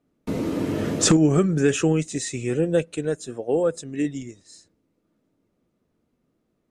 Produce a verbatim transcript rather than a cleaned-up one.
Tewhem d acu i tt-isegren akken ad tebɣu ad temlil yid-s.